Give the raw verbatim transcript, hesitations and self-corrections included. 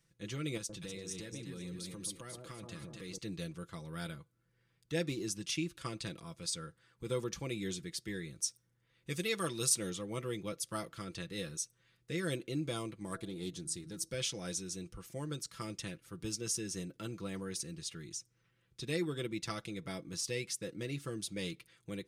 And joining us today is Debbie Williams from Sprout Content, based in Denver, Colorado. Debbie is the Chief Content Officer with over twenty years of experience. If any of our listeners are wondering what Sprout Content is, they are an inbound marketing agency that specializes in performance content for businesses in unglamorous industries. Today we're going to be talking about mistakes that many firms make when it